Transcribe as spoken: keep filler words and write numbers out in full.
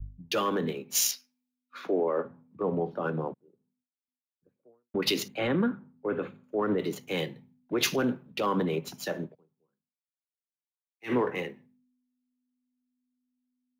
dominates for bromothymol blue? Which is M or the form that is N? Which one dominates at seven point one? M or N?